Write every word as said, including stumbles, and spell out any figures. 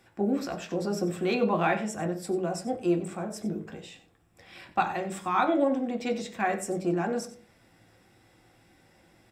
Berufsabschlusses im Pflegebereich ist eine Zulassung ebenfalls möglich. Bei allen Fragen rund um die Tätigkeit sind die Landes